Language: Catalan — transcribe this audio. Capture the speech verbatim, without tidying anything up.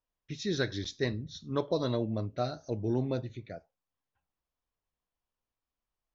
Vicis existents no poden augmentar el volum edificat.